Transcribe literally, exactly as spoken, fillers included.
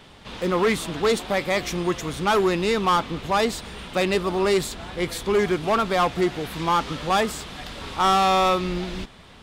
In a recent Westpac action which was nowhere near Martin Place, they nevertheless excluded one of our people from Martin Place. Um,